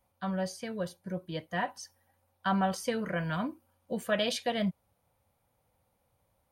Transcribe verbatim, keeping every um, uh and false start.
amb les seues propietats, amb el seu renom, ofereix garanties.